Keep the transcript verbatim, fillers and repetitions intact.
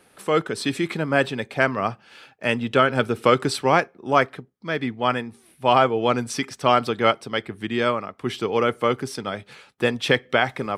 focus. If you can imagine a camera and you don't have the focus right, like maybe one in five or one in six times I go out to make a video and I push the autofocus and I then check back and I